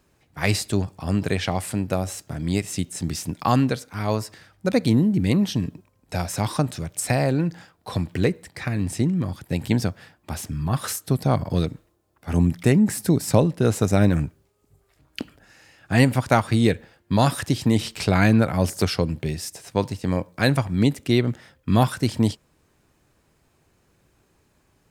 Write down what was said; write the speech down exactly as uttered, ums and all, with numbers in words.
Weißt du, andere schaffen das, bei mir sieht es ein bisschen anders aus. Und da beginnen die Menschen, da Sachen zu erzählen, komplett keinen Sinn macht. Denke ich immer so, was machst du da? Oder warum denkst du, sollte das so sein? Und einfach auch hier, mach dich nicht kleiner, als du schon bist. Das wollte ich dir mal einfach mitgeben. Mach dich nicht